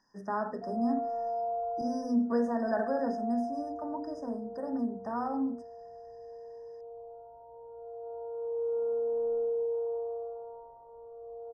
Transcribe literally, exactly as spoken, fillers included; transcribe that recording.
estaba pequeña. Y pues a lo largo de los años sí como que se ha incrementado mucho.